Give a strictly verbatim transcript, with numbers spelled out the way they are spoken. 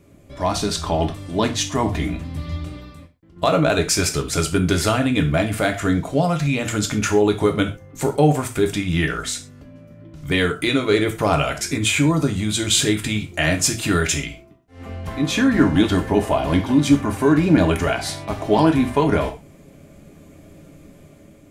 process called light stroking. Automatic Systems has been designing and manufacturing quality entrance control equipment for over fifty years. Their innovative products ensure the user's safety and security. Ensure your Realtor profile includes your preferred email address, a quality photo,